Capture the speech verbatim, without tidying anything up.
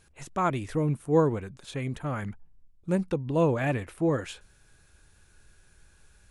his body thrown forward at the same time, lent the blow added force.